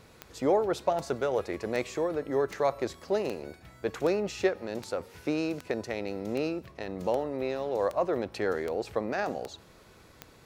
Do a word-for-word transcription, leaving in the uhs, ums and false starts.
It's your responsibility to make sure that your truck is cleaned between shipments of feed containing meat and bone meal or other materials from mammals.